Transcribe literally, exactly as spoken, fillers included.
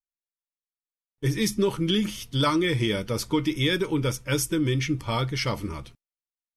Es ist noch nicht lange her, dass Gott die Erde und das erste Menschenpaar geschaffen hat.